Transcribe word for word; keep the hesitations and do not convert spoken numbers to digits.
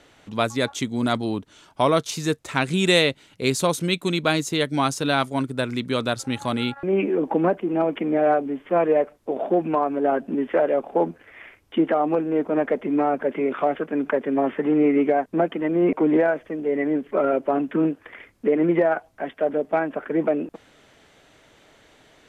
وضعیت چگونه بود؟ حالا چیز تغییر احساس میکنی به حیث یک محصل افغان که در لیبیا درس میخوانی؟ حکومت اینا که میاره بسیار خوب معاملات، بسیار خوب چی تعامل میکنه کتی ما کتی خاصتا کتی محصلین دیگه. ما که نمی کلیه هستیم دینمی پانتون دینمی جا هشتاد و پنج تقریبا